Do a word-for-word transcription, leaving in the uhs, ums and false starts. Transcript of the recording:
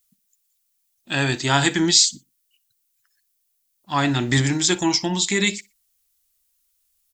Evet ya, hepimiz aynen birbirimizle konuşmamız gerek.